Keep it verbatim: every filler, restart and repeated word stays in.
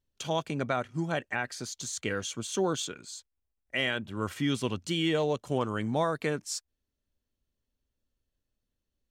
talking about who had access to scarce resources and the refusal to deal, cornering markets.